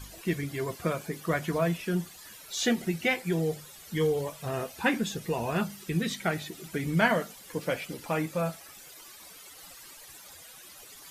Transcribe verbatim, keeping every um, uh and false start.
giving you a perfect graduation. Simply get your your uh, paper supplier, in this case it would be Marrott Professional Paper,